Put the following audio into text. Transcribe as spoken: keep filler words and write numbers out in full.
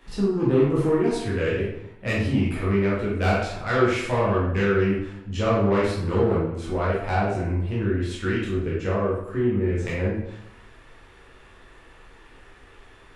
till the day before yesterday, and he coming out of that Irish farm, dairy, John Weiss Nolan's wife has in Henry Street with a jar of cream in his hand.